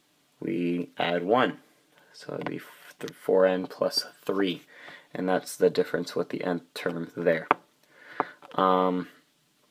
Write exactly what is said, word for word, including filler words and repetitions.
we add one. So it would be four n plus three. And that's the difference with the nth term there. Um,